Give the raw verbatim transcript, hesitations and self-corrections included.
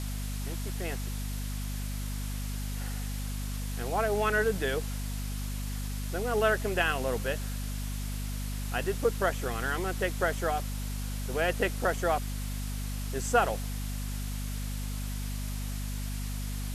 Fancy, fancy. And what I want her to do is I'm going to let her come down a little bit. I did put pressure on her. I'm going to take pressure off. The way I take pressure off is subtle.